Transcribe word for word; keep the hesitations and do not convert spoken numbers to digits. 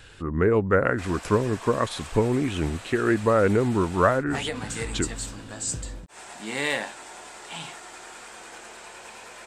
The mail bags were thrown across the ponies and carried by a number of riders. I get my dating to tips from the best. Yeah.